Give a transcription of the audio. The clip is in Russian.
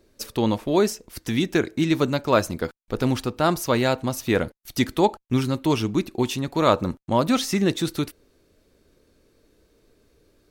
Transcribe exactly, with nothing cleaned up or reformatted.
в Tone of Voice, в Twitter или в Одноклассниках, потому что там своя атмосфера. В TikTok нужно тоже быть очень аккуратным. Молодежь сильно чувствует